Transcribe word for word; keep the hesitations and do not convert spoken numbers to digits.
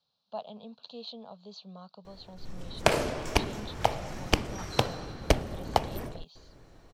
But an implication of this remarkable transformation is that change is performed not slow, but a steady pace.